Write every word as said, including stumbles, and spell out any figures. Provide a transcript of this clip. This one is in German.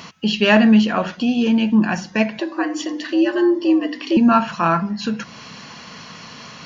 Ich werde mich auf diejenigen Aspekte konzentrieren, die mit Klimafragen zu tun haben.